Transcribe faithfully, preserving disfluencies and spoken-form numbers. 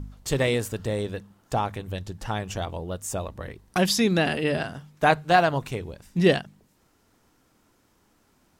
today is the day that Doc invented time travel. Let's celebrate. I've seen that, yeah. That that I'm okay with. Yeah.